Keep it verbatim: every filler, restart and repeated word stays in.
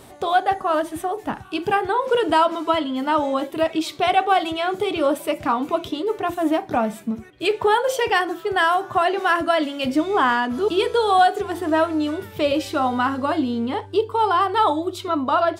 toda a cola se soltar. E para não grudar uma bolinha na outra, espere a bolinha anterior secar um pouquinho para fazer a próxima. E quando chegar no final, colhe uma argolinha de um lado e do outro você vai unir um fecho a uma argolinha e colar na última bola de